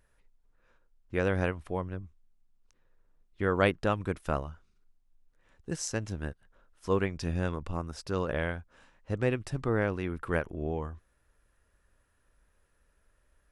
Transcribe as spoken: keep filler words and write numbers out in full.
The other had informed him. "You're a right dumb good fella." This sentiment, floating to him upon the still air, had made him temporarily regret war.